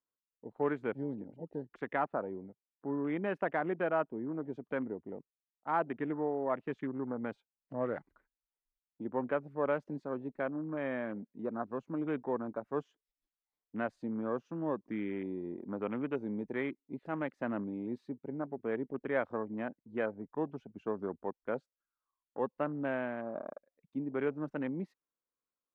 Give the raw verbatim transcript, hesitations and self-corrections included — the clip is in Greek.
Χωρίς δεύτερο. Okay. Ξεκάθαρα Ιούνιο. Που είναι στα καλύτερά του, Ιούνιο και Σεπτέμβριο πλέον. Άντε και λίγο αρχές Ιουλίου με μέσα. Ωραία. Λοιπόν, κάθε φορά στην εισαγωγή κάνουμε, για να δώσουμε λίγο εικόνα, καθώς να σημειώσουμε ότι με τον ίδιο τον Δημήτρη είχαμε ξαναμιλήσει πριν από περίπου τρία χρόνια για δικό τους επεισόδιο podcast, όταν ε, εκείνη την περίοδο ήμασταν εμείς